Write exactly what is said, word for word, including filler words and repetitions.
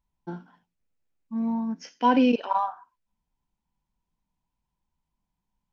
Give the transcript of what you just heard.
아 아, 파리 아